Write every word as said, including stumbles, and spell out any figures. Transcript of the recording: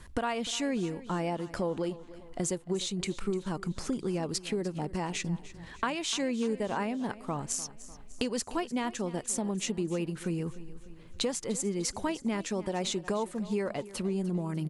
But I assure you, I added coldly, as if wishing to prove how completely I was cured of my passion, I assure you that I am not cross. It was quite natural that someone should be waiting for you, just as it is quite natural that I should go from here at three in the morning.